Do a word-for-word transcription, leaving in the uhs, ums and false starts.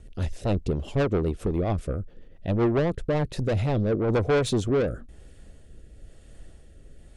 I thanked him heartily for the offer, and we walked back to the hamlet where the horses were.